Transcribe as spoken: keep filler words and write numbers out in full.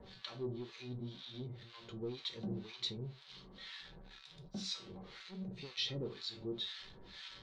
W A D E, not wait as in waiting. So, Field Shadow is a good